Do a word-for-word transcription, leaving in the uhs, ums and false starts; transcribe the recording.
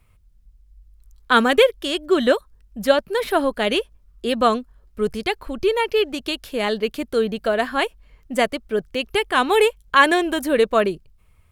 আমাদের কেকগুলো যত্ন সহকারে এবং প্রতিটা খুঁটিনাটির দিকে খেয়াল রেখে তৈরি করা হয় যাতে প্রত্যেকটা কামড়ে আনন্দ ঝরে পড়ে।